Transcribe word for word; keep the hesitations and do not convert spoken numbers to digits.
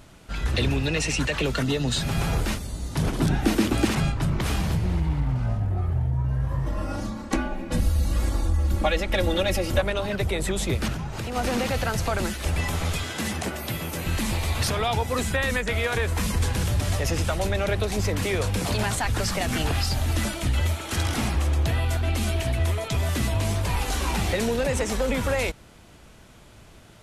El mundo necesita que lo cambiemos. Parece que el mundo necesita menos gente que ensucie. Y más gente que transforme. Eso lo hago por ustedes, mis seguidores. Necesitamos menos retos sin sentido. Y más actos creativos. El mundo necesita un refresh.